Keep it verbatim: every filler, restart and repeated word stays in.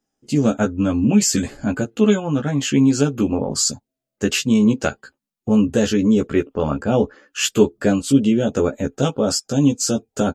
Посетила одна мысль, о которой он раньше не задумывался. Точнее, не так. Он даже не предполагал, что к концу девятого этапа останется так